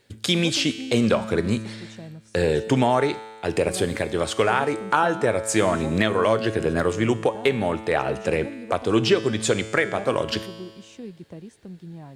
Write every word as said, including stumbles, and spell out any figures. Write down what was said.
chimici e endocrini, eh, tumori, alterazioni cardiovascolari, alterazioni neurologiche del neurosviluppo e molte altre patologie o condizioni prepatologiche.